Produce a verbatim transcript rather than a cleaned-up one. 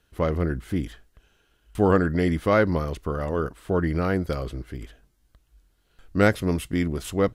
five hundred feet. four hundred eighty-five miles per hour at forty-nine thousand feet. Maximum speed with swept